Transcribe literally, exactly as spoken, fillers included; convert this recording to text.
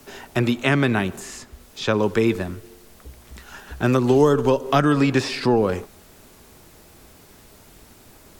and the Ammonites shall obey them. And the Lord will utterly destroy